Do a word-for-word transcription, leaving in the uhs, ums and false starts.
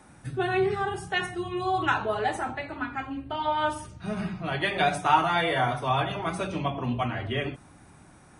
Makanya harus tes dulu, nggak boleh sampai kemakan mitos. Lagian nggak setara ya, soalnya masa cuma perempuan aja yang